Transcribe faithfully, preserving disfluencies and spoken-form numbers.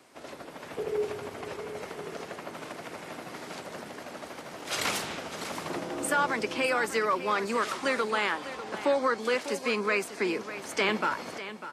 Sovereign to K R zero one, you are clear to land. The forward lift is being raised for you. Stand by.